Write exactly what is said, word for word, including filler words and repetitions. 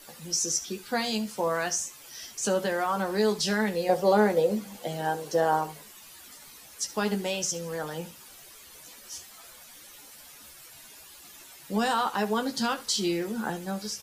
He says, keep praying for us. So they're on a real journey of learning, and um, it's quite amazing, really. Well, I want to talk to you. I noticed